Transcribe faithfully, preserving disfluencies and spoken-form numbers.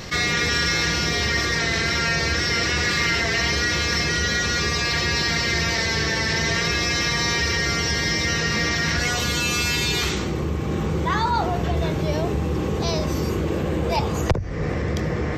Now what we're gonna do is this.